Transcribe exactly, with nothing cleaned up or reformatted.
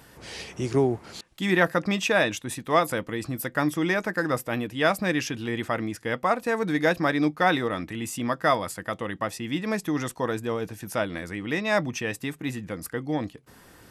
игру. Кивиряк отмечает, что ситуация прояснится к концу лета, когда станет ясно, решит ли реформистская партия выдвигать Марину Кальюрант или Сима Калласа, который, по всей видимости, уже скоро сделает официальное заявление об участии в президентской гонке.